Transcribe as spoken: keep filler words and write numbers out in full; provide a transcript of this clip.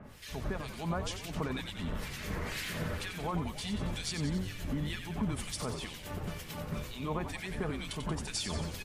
pour faire un gros match contre la Namibie. Cameron rookie, deuxième ligne, il y a beaucoup de frustration. On aurait aimé faire une autre prestation.